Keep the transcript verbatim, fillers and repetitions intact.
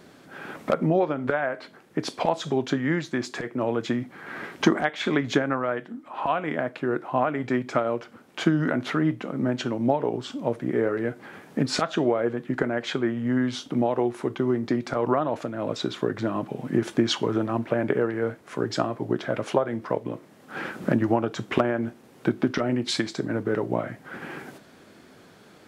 But more than that, it's possible to use this technology to actually generate highly accurate, highly detailed two and three dimensional models of the area in such a way that you can actually use the model for doing detailed runoff analysis, for example, if this was an unplanned area, for example, which had a flooding problem and you wanted to plan the, the drainage system in a better way.